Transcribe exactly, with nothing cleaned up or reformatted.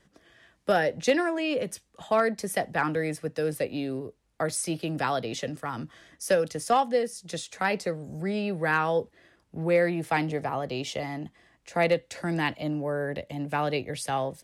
But generally, it's hard to set boundaries with those that you are seeking validation from. So to solve this, just try to reroute where you find your validation. Try to turn that inward and validate yourself